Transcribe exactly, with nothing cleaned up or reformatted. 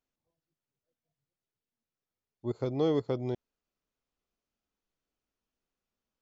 Выходной, выходные.